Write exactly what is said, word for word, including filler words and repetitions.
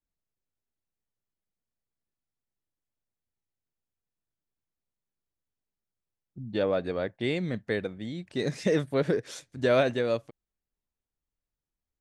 Ya va, ya va, ¿qué? Me perdí, ¿qué, qué fue? Ya va, ya va.